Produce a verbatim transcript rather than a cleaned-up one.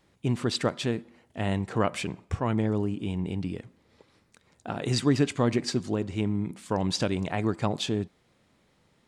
infrastructure and corruption, primarily in India. Uh, his research projects have led him from studying agriculture